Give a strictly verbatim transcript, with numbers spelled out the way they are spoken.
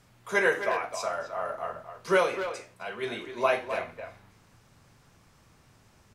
Critter thoughts are, are, are brilliant. I really like them.